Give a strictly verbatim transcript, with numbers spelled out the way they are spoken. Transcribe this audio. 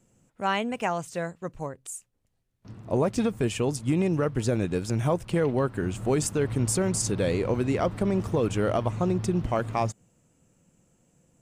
Ryan McAllister reports. Elected officials, union representatives, and healthcare workers voiced their concerns today over the upcoming closure of a Huntington Park hospital.